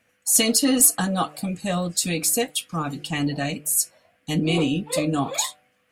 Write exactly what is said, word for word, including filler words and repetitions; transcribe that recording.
Centres are not compelled to accept private candidates, and many do not.